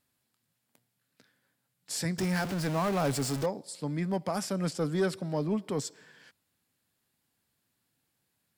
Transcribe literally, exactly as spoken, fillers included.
Same thing happens in our lives as adults. Lo mismo pasa en nuestras vidas como adultos.